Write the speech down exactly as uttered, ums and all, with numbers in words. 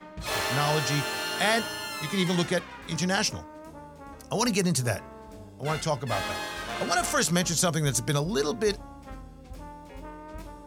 technology, and you can even look at international. I want to get into that. I want to talk about that. I want to first mention something that's been a little bit